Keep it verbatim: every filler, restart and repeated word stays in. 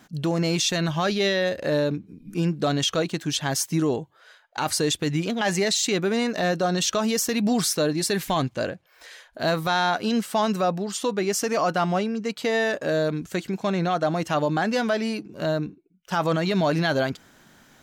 دونیشن های این دانشگاهی که توش هستی رو افزایش بدی. این قضیهش چیه؟ ببینین دانشگاه یه سری بورس داره، یه سری فاند داره و این فاند و بورس رو به یه سری آدمایی میده که فکر میکنه اینا آدمای توانمندی ان ولی توانایی مالی ندارن.